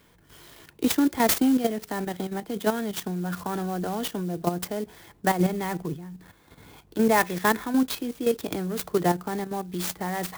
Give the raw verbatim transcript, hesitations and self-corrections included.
ایشون تصمیم گرفتن به قیمت جانشون و خانواده هاشون به باطل بله نگوین. این دقیقاً همون چیزیه که امروز کودکان ما بیشتر از